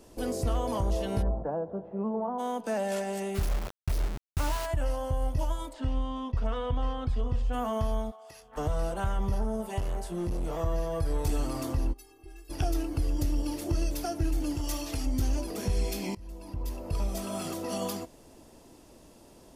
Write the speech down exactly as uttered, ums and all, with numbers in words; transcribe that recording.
In slow motion, that's what you want, babe. I don't want to come on too strong, but I'm moving to your rhythm. Every move with every move you make, babe. Uh, uh.